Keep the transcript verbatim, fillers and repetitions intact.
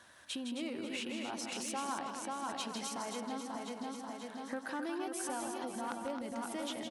She knew she must decide, but she decided not. Her coming itself had not been a decision.